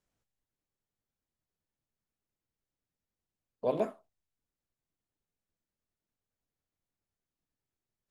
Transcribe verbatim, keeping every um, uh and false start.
والله.